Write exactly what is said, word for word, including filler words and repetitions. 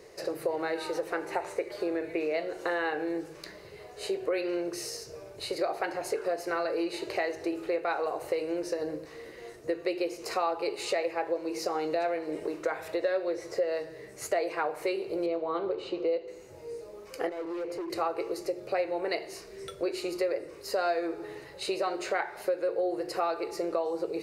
First and foremost, she's a fantastic human being. Um, she brings, she's got a fantastic personality. She cares deeply about a lot of things, and the biggest target Shay had when we signed her and we drafted her was to stay healthy in year one, which she did. And her year two target was to play more minutes, which she's doing. So she's on track for the, all the targets and goals that we've